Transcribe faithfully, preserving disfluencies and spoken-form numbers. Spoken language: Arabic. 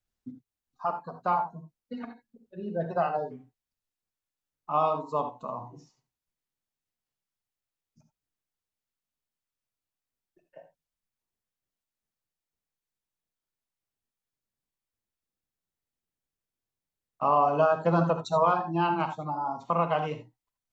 الحبكه بتاعته في حاجات غريبه كده عليا. اه بالظبط اه. اه لا كده انت بتشوقني يعني عشان اتفرج عليها.